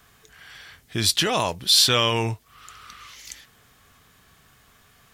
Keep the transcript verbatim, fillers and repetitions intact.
his job. So